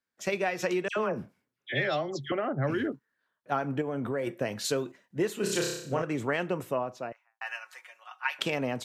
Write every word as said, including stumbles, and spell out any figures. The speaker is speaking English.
Hey guys, how you doing? Hey, Alan, what's going on? How are you? I'm doing great, thanks. So this was just one of these random thoughts I had, and I'm thinking, well, I can't answer